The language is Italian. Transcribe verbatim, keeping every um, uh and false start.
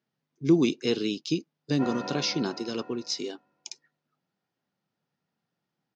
Lui e Ricky vengono trascinati dalla polizia.